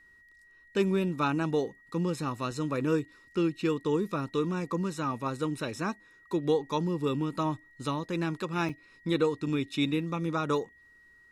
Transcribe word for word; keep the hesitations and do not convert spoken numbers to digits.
Tây Nguyên và Nam Bộ có mưa rào và dông vài nơi, từ chiều tối và tối mai có mưa rào và dông rải rác, cục bộ có mưa vừa mưa to, gió Tây Nam cấp hai, nhiệt độ từ mười chín đến ba mươi ba độ.